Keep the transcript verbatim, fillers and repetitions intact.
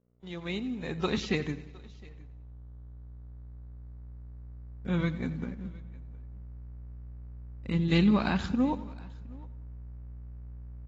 يومين الضوء الشارد بجد. الليل واخره